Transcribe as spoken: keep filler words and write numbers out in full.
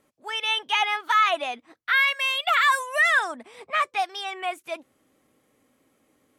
We didn't get invited. I mean, how rude! Not that me and Mister